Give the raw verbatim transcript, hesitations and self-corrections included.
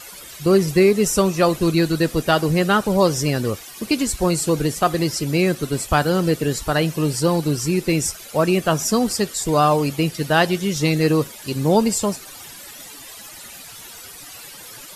Dois deles são de autoria do deputado Renato Rosendo, o que dispõe sobre o estabelecimento dos parâmetros para a inclusão dos itens orientação sexual, identidade de gênero e nome social.